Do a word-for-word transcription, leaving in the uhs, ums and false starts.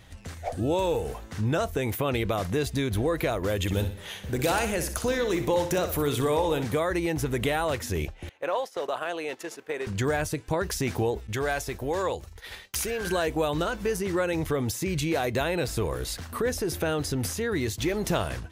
Whoa, nothing funny about this dude's workout regimen. The guy has clearly bulked up for his role in Guardians of the Galaxy, and also the highly anticipated Jurassic Park sequel, Jurassic World. Seems like while not busy running from C G I dinosaurs, Chris has found some serious gym time.